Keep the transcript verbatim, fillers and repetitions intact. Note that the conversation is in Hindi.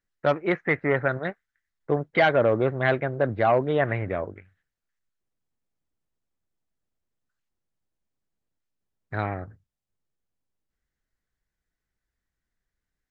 तो अब इस सिचुएशन में तुम क्या करोगे, उस महल के अंदर जाओगे या नहीं जाओगे? हाँ।